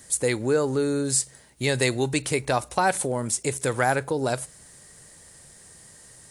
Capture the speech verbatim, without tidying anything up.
So they will lose, you know, they will be kicked off platforms if the radical left